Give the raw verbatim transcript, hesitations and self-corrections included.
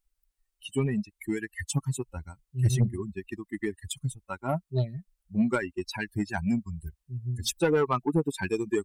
기존에 이제 교회를 개척하셨다가 음. 개신교 이제 기독교 교회를 개척하셨다가 네. 뭔가 이게 잘 되지 않는 분들 그 십자가에만 꽂아도 잘 되던 데